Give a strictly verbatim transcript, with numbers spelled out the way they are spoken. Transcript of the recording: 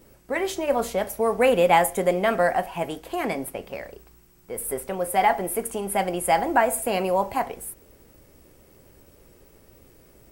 British naval ships were rated as to the number of heavy cannons they carried. This system was set up in sixteen seventy-seven by Samuel Pepys.